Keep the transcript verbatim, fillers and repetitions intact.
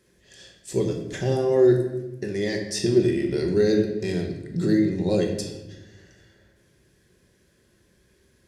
For the power and the activity, the red and green light,